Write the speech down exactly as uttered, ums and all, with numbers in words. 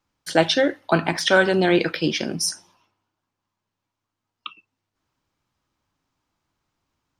Fletcher on extraordinary occasions.